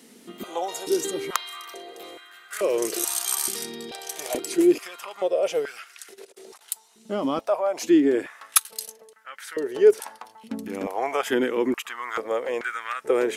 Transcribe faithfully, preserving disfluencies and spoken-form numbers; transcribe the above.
lohnt sich das dann schon. Ja, und die Hauptschwierigkeit hat man da auch schon wieder. Ja, Matterhornstiege absolviert. Ja, wunderschöne Abendstimmung hat man am Ende der Matterhornstiege.